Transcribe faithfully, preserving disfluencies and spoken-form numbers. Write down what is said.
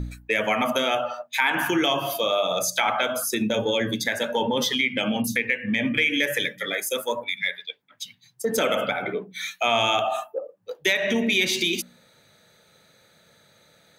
They are one of the handful of uh, startups in the world which has a commercially demonstrated membrane-less electrolyzer for green hydrogen production. So it's out of Bangalore. Uh, there are two PhDs.